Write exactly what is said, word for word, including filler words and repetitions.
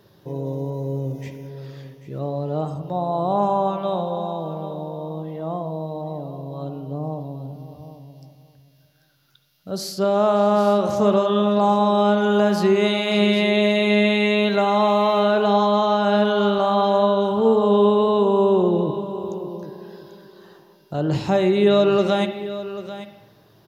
یا رحمان یا الله استغفر الله الذي لا اله الا هو الحي القيوم